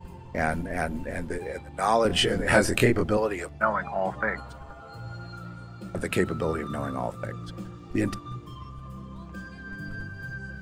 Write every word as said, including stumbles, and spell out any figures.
and and and the, and the knowledge, and it has the capability of knowing all things. The capability of knowing all things. The